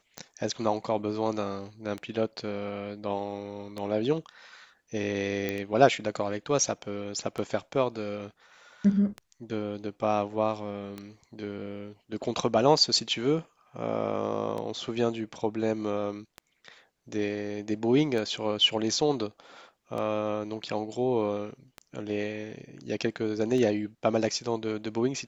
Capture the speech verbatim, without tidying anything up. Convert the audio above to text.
Est-ce qu'on a encore besoin d'un d'un pilote euh, dans, dans l'avion? Et voilà, je suis d'accord avec toi, ça peut, ça peut faire peur de Mhm. de ne pas avoir euh, de, de contrebalance, si tu veux. Euh, on se souvient du problème euh, des, des Boeing sur, sur les sondes. Euh, donc, il y a en gros, euh, les, il y a quelques années, il y a eu pas mal d'accidents de, de Boeing. Si